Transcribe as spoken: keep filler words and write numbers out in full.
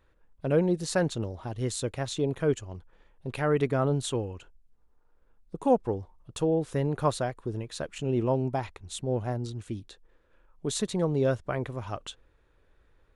and only the sentinel had his Circassian coat on, and carried a gun and sword. The corporal, a tall, thin Cossack with an exceptionally long back and small hands and feet, was sitting on the earth bank of a hut.